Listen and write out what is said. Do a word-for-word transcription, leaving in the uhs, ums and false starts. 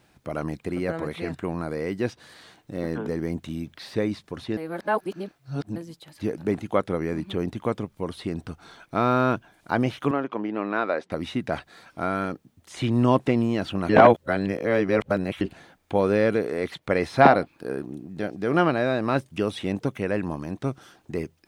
parametría, por ejemplo, una de ellas, eh, uh-huh. del veintiséis por ciento. De verdad, veinticuatro había dicho, uh-huh. veinticuatro por ciento. Ah, a México no le convino nada esta visita. Ah, si no tenías una poder expresar eh, de, de una manera, además, yo siento que era el momento de